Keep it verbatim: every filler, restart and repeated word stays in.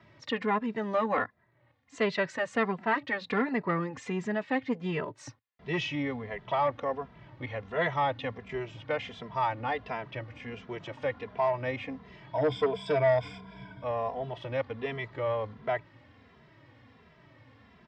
to drop even lower. Sachuk says several factors during the growing season affected yields. This year we had cloud cover, we had very high temperatures, especially some high nighttime temperatures, which affected pollination, also set off uh, almost an epidemic of bacteria.